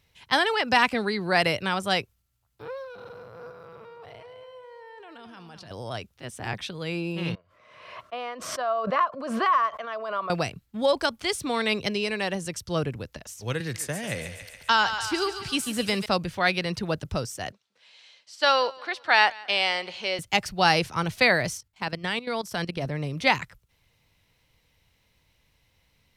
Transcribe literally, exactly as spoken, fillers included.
And then I went back and reread it, and I was like, mm, I don't know how much I like this, actually. Mm. And so that was that, and I went on my way. Woke up this morning, and the internet has exploded with this. What did it say? Uh, two pieces of info before I get into what the post said. So Chris Pratt and his ex-wife, Anna Faris, have a nine-year-old son together named Jack.